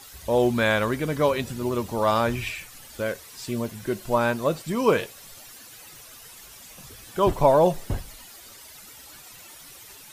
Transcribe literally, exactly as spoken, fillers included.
Oh man, are we gonna go into the little garage? Does that seem like a good plan? Let's do it! Go, Carl!